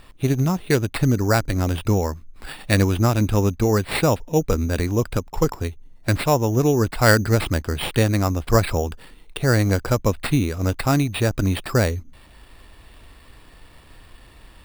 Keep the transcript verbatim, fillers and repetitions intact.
He did not hear the timid rapping on his door, and it was not until the door itself opened that he looked up quickly and saw the little retired dressmaker standing on the threshold, carrying a cup of tea on a tiny Japanese tray.